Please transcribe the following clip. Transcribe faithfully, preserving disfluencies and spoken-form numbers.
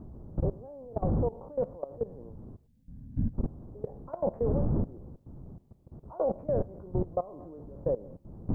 It's laying it out so clear for us, isn't it? See, I don't care what you do. I don't care if you can move mountains with your faith.